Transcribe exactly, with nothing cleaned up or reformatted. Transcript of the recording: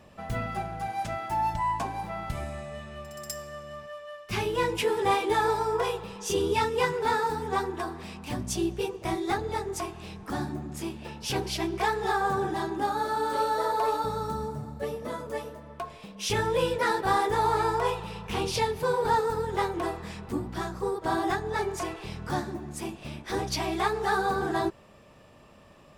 太阳出来喽喂，喜洋洋朗朗喽，跳起扁担朗朗嘴，光嘴上山岗喽朗喽，手里拿把锣喂，开山斧哦朗喽，不怕虎豹朗朗嘴，光嘴和豺狼喽朗。